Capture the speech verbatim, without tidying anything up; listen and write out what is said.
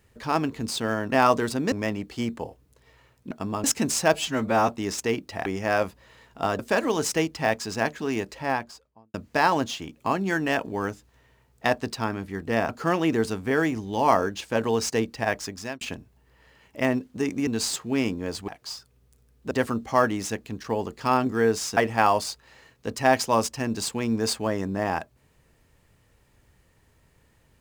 Common concern. Now, there's a many people. Among misconception about the estate tax, we have uh, the federal estate tax is actually a tax on the balance sheet, on your net worth at the time of your death. Currently, there's a very large federal estate tax exemption, and the, the, the swing as well. The different parties that control the Congress, the White House, the tax laws tend to swing this way and that.